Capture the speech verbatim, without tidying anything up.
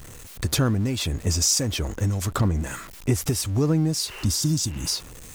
Determination is essential in overcoming them. It's this willingness, decisiveness,